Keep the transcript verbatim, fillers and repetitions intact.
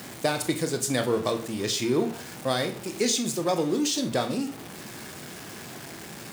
That's because it's never about the issue, right? The issue's the revolution, dummy.